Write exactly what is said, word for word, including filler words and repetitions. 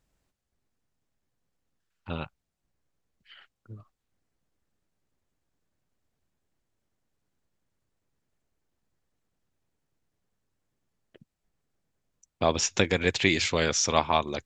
ها. اه بس انت جريت ريقي شوية الصراحة، قال لك